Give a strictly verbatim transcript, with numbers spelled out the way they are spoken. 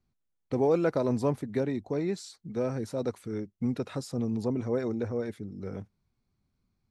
طب اقول لك على نظام في الجري كويس، ده هيساعدك في ان انت تحسن النظام الهوائي واللاهوائي في ال-